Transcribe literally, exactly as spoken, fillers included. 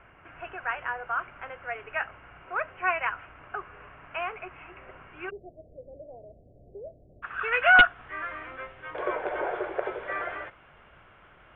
Take it right out of the box, and it's ready to go. So let's try it out. Oh, and it takes beautiful pictures underwater. See? Here we go!